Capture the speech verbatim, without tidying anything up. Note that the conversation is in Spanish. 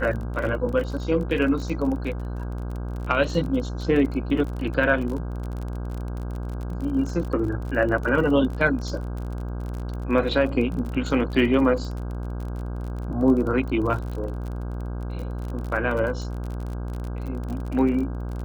para, para la conversación, pero no sé, como que a veces me sucede que quiero explicar algo y es esto, que la, la, la palabra no alcanza, más allá de que incluso nuestro idioma es muy rico y vasto en, en palabras, eh, muy